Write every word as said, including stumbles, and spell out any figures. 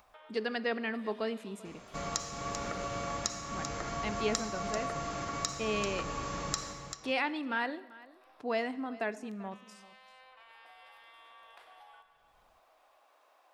Yo también te voy a poner un poco difícil. Bueno, empiezo entonces. Eh, ¿Qué animal puedes montar sin mods?